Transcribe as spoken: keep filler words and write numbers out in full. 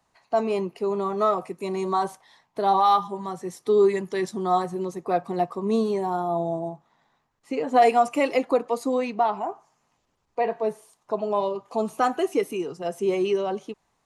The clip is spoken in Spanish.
también que uno no, que tiene más trabajo, más estudio, entonces uno a veces no se cuida con la comida o... Sí, o sea, digamos que el, el cuerpo sube y baja, pero pues como constante sí he sido, o sea, sí he ido al gimnasio.